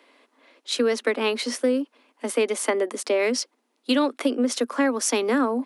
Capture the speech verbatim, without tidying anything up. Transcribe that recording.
she whispered anxiously as they descended the stairs. "You don't think Mister Clare will say no?"